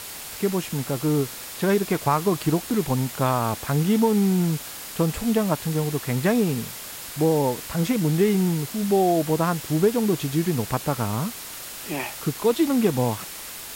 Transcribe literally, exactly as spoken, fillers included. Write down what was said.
어떻게 보십니까? 그 제가 이렇게 과거 기록들을 보니까 반기문 전 총장 같은 경우도 굉장히 뭐 당시에 문재인 후보보다 한 두 배 정도 지지율이 높았다가 예. 그 꺼지는 게 뭐